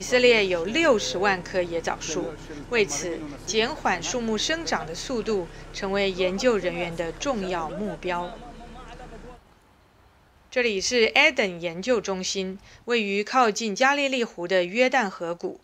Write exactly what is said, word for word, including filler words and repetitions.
以色列有六十万棵椰枣树，为此减缓树木生长的速度成为研究人员的重要目标。这里是 Eden 研究中心，位于靠近加利利湖的约旦河谷。